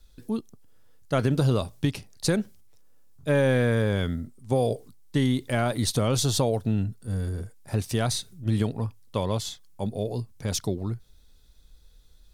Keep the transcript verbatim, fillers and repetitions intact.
ud. Der er dem, der hedder Big Ten, øh, hvor det er i størrelsesorden øh, halvfjerds millioner dollars om året per skole.